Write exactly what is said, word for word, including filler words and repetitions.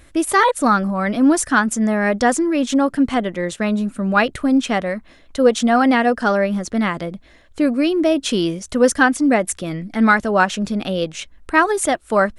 Besides Longhorn, in Wisconsin there are a dozen regional competitors ranging from white twin cheddar, to which no annatto coloring has been added, through Green Bay cheese to Wisconsin Redskin and Martha Washington Age, proudly set forth